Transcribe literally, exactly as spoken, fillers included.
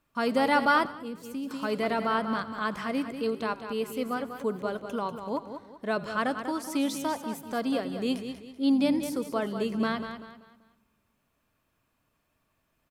Hyderabad FC हैदराबादमा आधारित एउटा पेसेवर football club हो र भारतको शीर्ष स्तरीय लिग इन्डियन सुपर लिगमा